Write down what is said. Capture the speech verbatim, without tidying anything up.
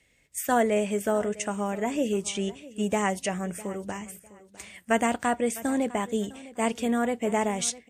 سال هزار و چهارده هجری دیده از جهان فرو بست و در قبرستان بقیع در کنار پدرش